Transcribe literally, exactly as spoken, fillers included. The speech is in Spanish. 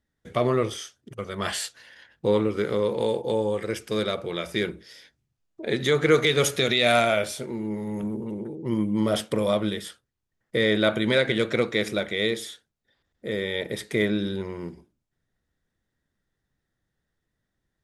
Vamos los, los demás o, los de- o, o- o el resto de la población. Eh, Yo creo que hay dos teorías mm, más probables. Eh, la primera, que yo creo que es la que es, eh, es que el,